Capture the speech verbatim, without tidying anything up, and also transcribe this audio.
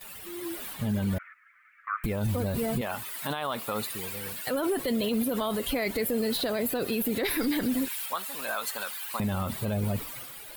and then the yeah, that, yeah, yeah, and I like those two. They're... I love that the names of all the characters in this show are so easy to remember. One thing that I was going to point out that I like